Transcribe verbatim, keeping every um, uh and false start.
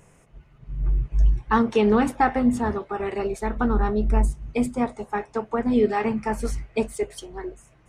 Aunque no está pensado para realizar panorámicas, este artefacto puede ayudar en casos excepcionales.